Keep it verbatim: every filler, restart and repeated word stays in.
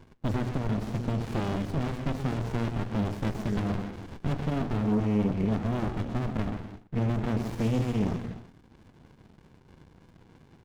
os restaurantes ficam cheios, e as pessoas entram com necessidade e compram moeda, roupa, compram bebidas feias.